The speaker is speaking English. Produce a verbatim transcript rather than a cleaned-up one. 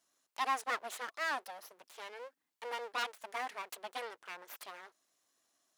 That is what we shall all do, said the canon, and then begged the goatherd to begin the promised tale.